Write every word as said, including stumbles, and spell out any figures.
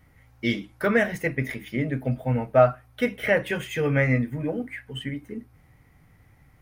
Et, comme elle restait pétrifiée, ne comprenant pas: Quelle créature surhumaine êtes-vous donc? poursuivit-il.